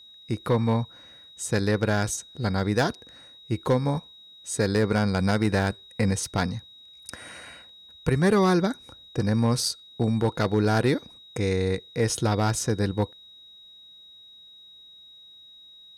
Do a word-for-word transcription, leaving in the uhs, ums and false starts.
y cómo celebras la Navidad y cómo celebran la Navidad en España. Primero, Alba, tenemos un vocabulario que es la base del vocabulario.